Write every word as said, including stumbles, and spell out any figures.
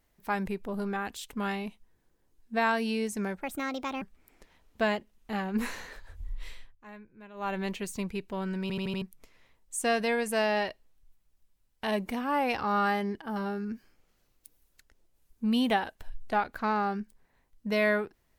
find people who matched my values and my personality better. But um, I met a lot of interesting people in the meeting. So there was a a guy on um, meetup dot com. There